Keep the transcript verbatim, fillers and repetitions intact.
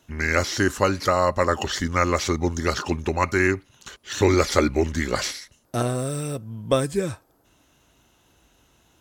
me hace falta para cocinar las albóndigas con tomate son las albóndigas. Ah, vaya.